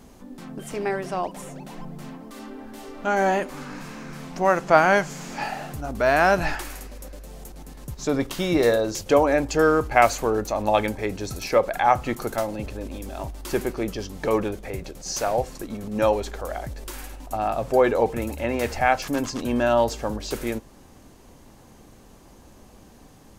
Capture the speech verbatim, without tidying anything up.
Let's see my results. Alright, four out of five, not bad. So the key is don't enter passwords on login pages that show up after you click on a link in an email. Typically just go to the page itself that you know is correct. Uh, avoid opening any attachments and emails from recipients.